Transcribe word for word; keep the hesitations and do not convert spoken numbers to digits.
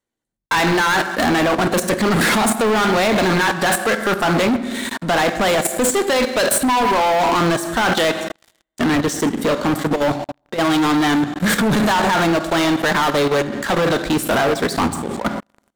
I'm not, and I don't want this to come across the wrong way, but I'm not desperate for funding, but I play a specific but small role on this project, and I just didn't feel comfortable bailing on them without having a plan for how they would cover the piece that I was responsible for.